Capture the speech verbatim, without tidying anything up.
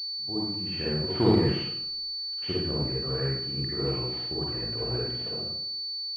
Bójki się usuniesz, krzyknął jednoręki, grożąc spłoniętą lewicą.